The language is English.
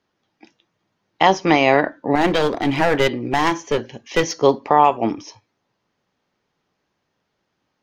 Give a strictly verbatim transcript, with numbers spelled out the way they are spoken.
As mayor, Rendell inherited massive fiscal problems.